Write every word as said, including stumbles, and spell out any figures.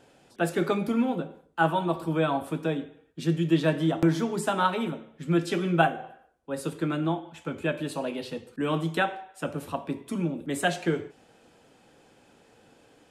Parce que comme tout le monde, avant de me retrouver en fauteuil, j'ai dû déjà dire le jour où ça m'arrive, je me tire une balle. Ouais, sauf que maintenant, je peux plus appuyer sur la gâchette. Le handicap, ça peut frapper tout le monde. Mais sache que